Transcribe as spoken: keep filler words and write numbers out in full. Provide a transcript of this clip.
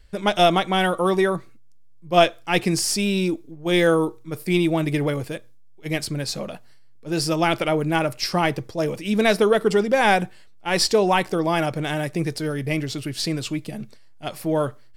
uh, Mike Minor earlier, but I can see where Matheny wanted to get away with it against Minnesota. But this is a lineup that I would not have tried to play with. Even as their record's really bad, I still like their lineup, and, and I think it's very dangerous, as we've seen this weekend, uh, for